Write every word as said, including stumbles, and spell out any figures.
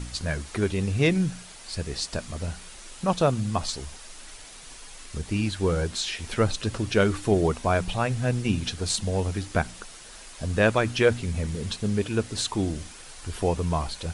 "It's no good in him," said his stepmother. "Not a muscle." With these words she thrust little Joe forward by applying her knee to the small of his back, and thereby jerking him into the middle of the school before the master.